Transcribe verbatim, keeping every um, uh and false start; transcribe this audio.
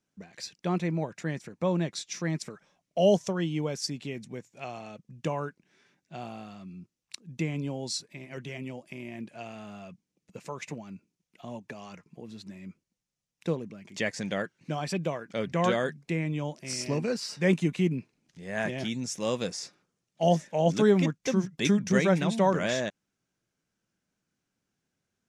backs. Dante Moore, transfer. Bo Nix, transfer. All three U S C kids with uh, Dart, um, Daniels, and, or Daniel, and uh, the first one. Oh, God. What was his name? Totally blanking. Jackson Dart? No, I said Dart. Oh, Dart, Dart. Daniel, and... Slovis? Thank you, Keaton. Yeah, yeah. Keaton Slovis. All all three Look of them were true, true, true freshman starters. Bread.